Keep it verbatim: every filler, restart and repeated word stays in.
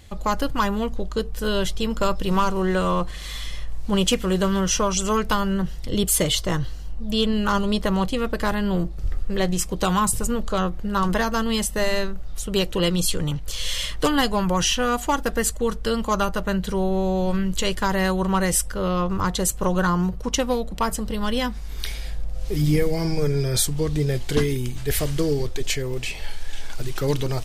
Cu atât mai mult cu cât știm că primarul municipiului, domnul Șoș Zoltan, lipsește. Din anumite motive pe care nu le discutăm astăzi, nu că n-am vrea, dar nu este subiectul emisiunii. Domnule Gomboș, foarte pe scurt, încă o dată pentru cei care urmăresc acest program, cu ce vă ocupați în primărie? Eu am în subordine trei, de fapt două O T C-uri, adică ordonat